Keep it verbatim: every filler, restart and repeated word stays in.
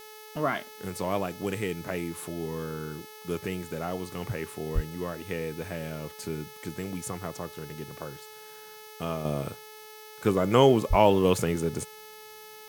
Right. And so I like went ahead and paid for the things that I was going to pay for, and you already had to have to, because then we somehow talked her into getting a purse. Uh, because I know it was all of those things at the